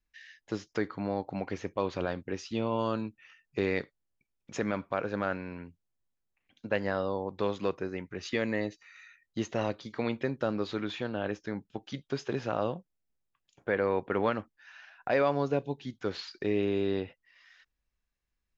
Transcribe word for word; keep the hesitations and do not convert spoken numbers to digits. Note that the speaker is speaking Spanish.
Entonces estoy como, como que se pausa la impresión, eh, se me han, par- se me han dañado dos lotes de impresiones y he estado aquí como intentando solucionar, estoy un poquito estresado, pero, pero bueno, ahí vamos de a poquitos. eh,